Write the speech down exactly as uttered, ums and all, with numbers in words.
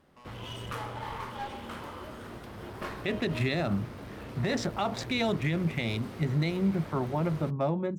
Hit the gym. This upscale gym chain is named for one of the moments